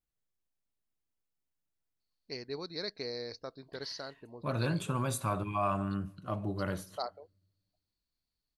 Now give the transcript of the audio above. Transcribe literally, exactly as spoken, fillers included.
E devo dire che è stato interessante, molto Guarda, io non carino. sono mai stato a, a Ci sei Bucarest. stato?